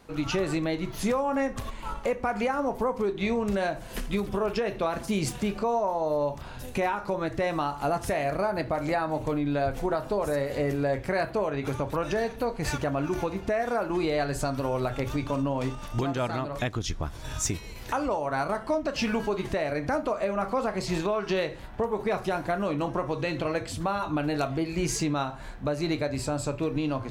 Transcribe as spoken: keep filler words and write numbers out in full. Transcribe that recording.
Dodicesima edizione, e parliamo proprio di un, di un progetto artistico che ha come tema la terra. Ne parliamo con il curatore e il creatore di questo progetto, che si chiama Lupo di Terra. Lui è Alessandro Olla, che è qui con noi. Buongiorno, eccoci qua. Sì. Allora, raccontaci il Lupo di Terra. Intanto è una cosa che si svolge proprio qui a fianco a noi, non proprio dentro l'Exma, ma nella bellissima Basilica di San Saturnino, che